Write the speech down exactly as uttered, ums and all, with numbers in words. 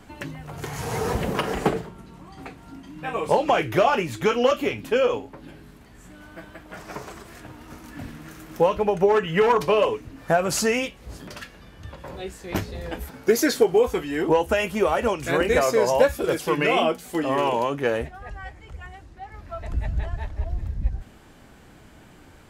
Hello, oh my God, he's good looking too. Welcome aboard your boat. Have a seat. Nice to meet you. This is for both of you. Well, thank you. I don't drink and this alcohol. This is definitely That's for me. Not for you. Oh, okay.